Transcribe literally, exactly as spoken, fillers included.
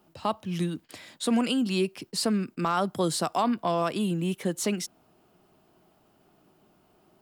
poplyd, som hun egentlig ikke så meget brød sig om, og egentlig ikke havde tænkt